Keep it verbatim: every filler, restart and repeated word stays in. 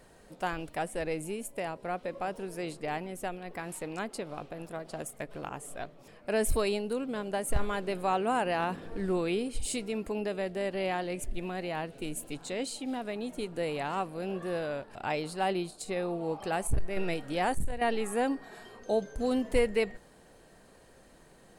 Ca să reziste aproape patruzeci de ani înseamnă că a însemnat ceva pentru această clasă. Răsfoindu-l, mi-am dat seama de valoarea lui și din punct de vedere al exprimării artistice și mi-a venit ideea, având aici la liceu clasă de media, să realizăm o punte de